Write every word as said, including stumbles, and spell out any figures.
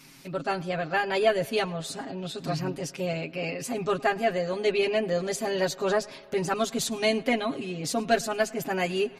Importancia, ¿verdad, Naya? Decíamos nosotras antes que, que esa importancia de dónde vienen, de dónde salen las cosas, pensamos que es un ente, ¿no? Y son personas que están allí